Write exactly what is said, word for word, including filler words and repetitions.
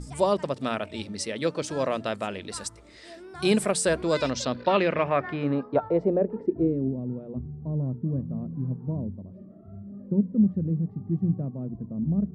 valtavat määrät ihmisiä, joko suoraan tai välillisesti. Infrassa ja tuotannossa on paljon rahaa kiinni ja esimerkiksi E U-alueella alaa tuetaan ihan valtavasti. Tottumuksen lisäksi kysyntää vaikutetaan markkinoilla.